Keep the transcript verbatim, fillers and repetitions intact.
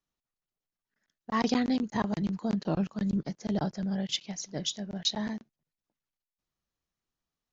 و اگر نمیتوانیم کنترل کنیم اطلاعات ما را چه کسی داشته باشد؟